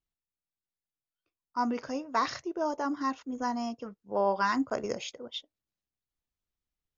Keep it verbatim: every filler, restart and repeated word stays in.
آمریکایی وقتی به آدم حرف میزنه که واقعا کاری داشته باشه.